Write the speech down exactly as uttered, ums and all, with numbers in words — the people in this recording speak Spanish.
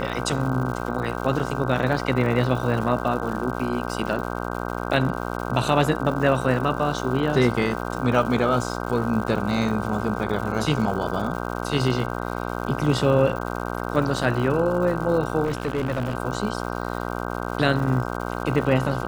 he hecho como que cuatro o cinco carreras que te metías bajo del mapa con loopings y tal. Bajabas de, debajo del mapa, subías. Sí, que mira, mirabas por internet información para que la carrera sí. esté más guapa, ¿no? Sí, sí, sí. Incluso cuando salió el modo juego este de Metamorfosis, plan que te podías